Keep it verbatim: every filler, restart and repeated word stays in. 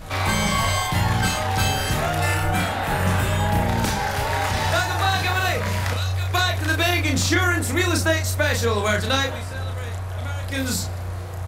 Welcome back, everybody. Welcome back to the big insurance real estate special, where tonight we celebrate Americans